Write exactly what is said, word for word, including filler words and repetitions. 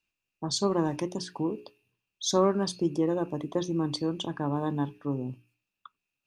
A sobre d'aquest escut s'obre una espitllera de petites dimensions acabada en arc rodó.